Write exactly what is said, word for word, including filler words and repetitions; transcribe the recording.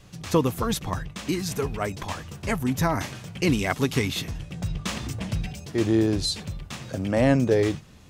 So the first part is the right part every time, any application. It is a mandate